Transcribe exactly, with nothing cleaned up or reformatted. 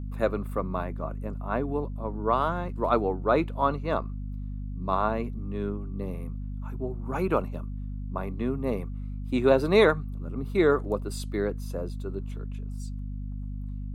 heaven from my God, and I will arise, I will write on him my new name. I will write on him my new name. He who has an ear, let him hear what the Spirit says to the churches.